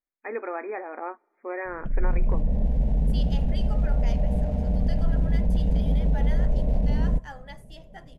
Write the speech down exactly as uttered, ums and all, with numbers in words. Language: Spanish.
Ahí lo probaría, la verdad. Suena, suena rico. Sí, es rico, pero cae pesado. O sea, tú te comes una chicha y una empanada y tú te vas a una siesta de